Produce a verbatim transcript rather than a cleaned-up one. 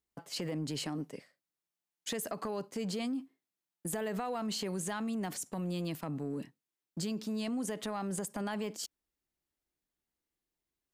lat siedemdziesiątych. Przez około tydzień zalewałam się łzami na wspomnienie fabuły. Dzięki niemu zaczęłam zastanawiać się